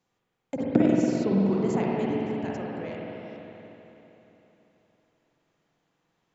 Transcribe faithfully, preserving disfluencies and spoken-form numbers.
And the bread is so good. There's like many different types of bread.